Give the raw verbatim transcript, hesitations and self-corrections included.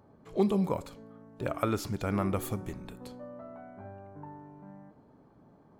und um Gott, der alles miteinander verbindet.